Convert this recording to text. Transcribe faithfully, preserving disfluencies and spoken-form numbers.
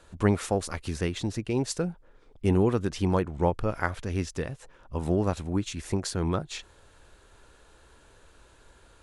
bring false accusations against her, in order that he might rob her after his death of all that of which he thinks so much?